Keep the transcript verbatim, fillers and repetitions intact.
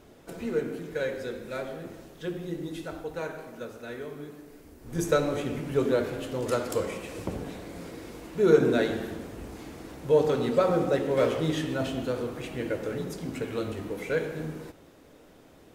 Kupiłem kilka egzemplarzy, żeby je mieć na podarki dla znajomych, gdy staną się bibliograficzną rzadkością. Byłem naiwny, bo oto niebawem w najpoważniejszym naszym czasopiśmie katolickim, Przeglądzie Powszechnym,